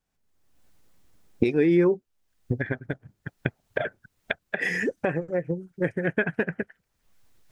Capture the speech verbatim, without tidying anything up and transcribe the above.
Chị người yêu.